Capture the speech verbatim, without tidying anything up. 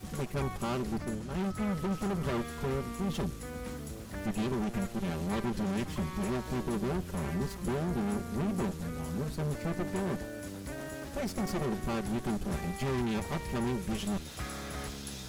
They can part with a amazing beacon of hope called vision. Together we can put our lives in action to help people work on this world or rebuild their lives in the truth of God. Please consider the part you can play during our upcoming vision.